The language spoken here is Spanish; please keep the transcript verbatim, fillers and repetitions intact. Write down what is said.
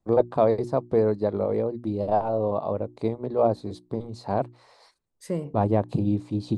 por la cabeza, pero ya lo había olvidado. Ahora que me lo haces pensar, Sí. vaya, qué difícil.